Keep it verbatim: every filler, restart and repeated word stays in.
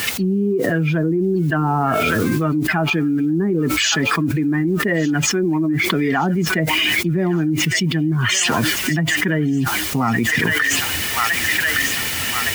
i želim da vam kažem najlepše komplimente na svem onom što vi radite i veoma mi se sviđa naslov Beskrajni plavi krug.